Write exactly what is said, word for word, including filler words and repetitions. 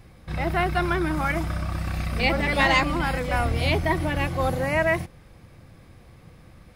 Estas están más mejores. Estas para, hemos arreglado bien. Estas para correr.